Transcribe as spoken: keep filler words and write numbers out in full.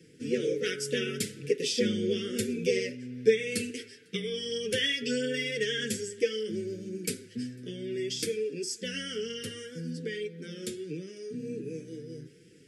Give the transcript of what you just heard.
Yo, rockstar, get the show on, get paid. All that glitters is gone. Only shooting stars break the